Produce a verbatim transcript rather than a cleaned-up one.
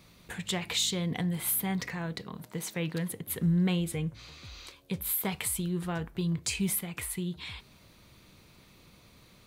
projection and the scent cloud of this fragrance. It's amazing. It's sexy without being too sexy.